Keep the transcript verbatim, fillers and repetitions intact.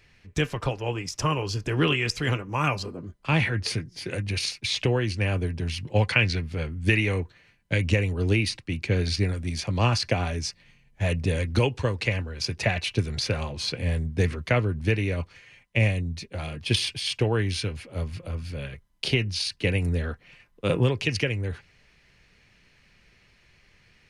difficult, all these tunnels, if there really is three hundred miles of them. I heard uh, just stories now. There, there's all kinds of uh, video uh, getting released because, you know, these Hamas guys had uh, GoPro cameras attached to themselves, and they've recovered video and uh, just stories of, of, of uh, kids getting their, uh, little kids getting their